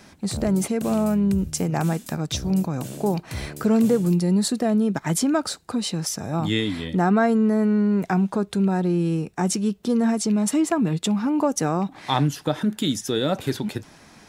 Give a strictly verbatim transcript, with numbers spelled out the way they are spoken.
수단이 세 번째 남아있다가 죽은 거였고 그런데 문제는 수단이 마지막 수컷이었어요. 예, 예. 남아있는 암컷 두 마리 아직 있기는 하지만 사실상 멸종한 거죠. 암수가 함께 있어야 계속했